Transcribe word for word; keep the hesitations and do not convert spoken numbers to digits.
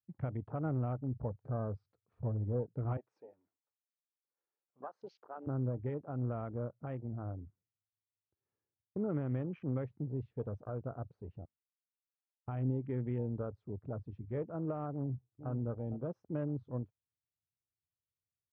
Kapitalanlagen-Podcast, Folge dreizehn. Was ist dran an der Geldanlage Eigenheim? Immer mehr Menschen möchten sich für das Alter absichern. Einige wählen dazu klassische Geldanlagen, andere Investments und